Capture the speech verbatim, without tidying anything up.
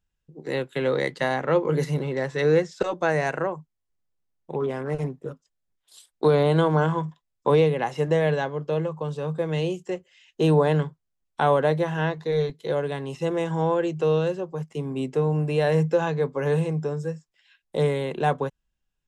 Creo que le voy a echar arroz, porque si no iré a hacer sopa de arroz, obviamente. Bueno, Majo, oye, gracias de verdad por todos los consejos que me diste. Y bueno, ahora que, ajá, que, que organice mejor y todo eso, pues te invito un día de estos a que pruebes entonces eh, la puesta.